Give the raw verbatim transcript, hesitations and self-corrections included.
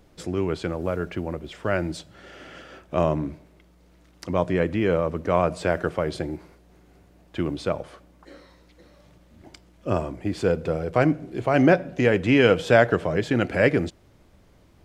Lewis in a letter to one of his friends um, about the idea of a God sacrificing to himself. Um, he said, uh, if I if I met the idea of sacrifice in a pagan